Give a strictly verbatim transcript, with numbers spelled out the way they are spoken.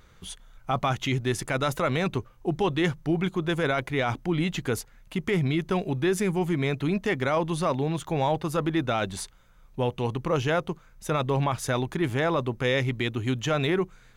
A partir desse cadastramento, o poder público deverá criar políticas que permitam o desenvolvimento integral dos alunos com altas habilidades. O autor do projeto, senador Marcelo Crivella, do P R B do Rio de Janeiro,